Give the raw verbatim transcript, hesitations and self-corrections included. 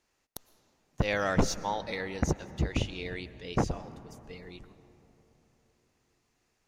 There are small areas of tertiary basalt with buried rocks.